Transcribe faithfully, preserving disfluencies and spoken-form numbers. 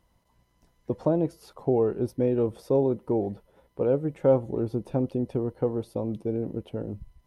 The planet's core is made of solid gold, but every traveler is attempting to recover some didn't return.